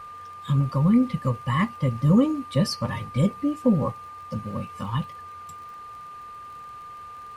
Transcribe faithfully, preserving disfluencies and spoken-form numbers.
I'm going to go back to doing just what I did before, the boy thought.